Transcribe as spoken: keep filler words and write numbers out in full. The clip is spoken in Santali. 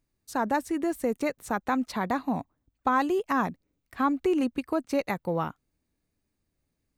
ᱥᱟᱫᱟᱥᱤᱫᱟᱹ ᱥᱮᱪᱮᱫ ᱥᱟᱛᱟᱢ ᱪᱷᱟᱰᱟ ᱦᱚᱸ ᱯᱟᱞᱤ ᱟᱨ ᱠᱷᱟᱢᱛᱤ ᱞᱤᱯᱤ ᱠᱚ ᱪᱮᱫ ᱟᱠᱚᱣᱟ ᱾